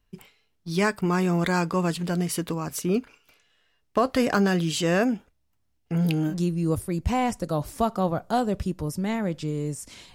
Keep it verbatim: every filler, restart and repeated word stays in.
jak mają reagować w danej sytuacji. Po tej analizie give you a free pass to go fuck over other people's marriages